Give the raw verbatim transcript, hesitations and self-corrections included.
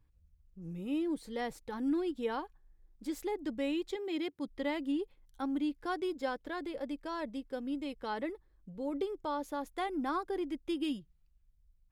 में उसलै सटन्न होई गेआ जिसलै दुबई च मेरे पुत्तरै गी अमरीका दी जातरा दे अधिकार दी कमी दे कारण बोर्डिंग पास आस्तै नांह् करी दित्ती गेई।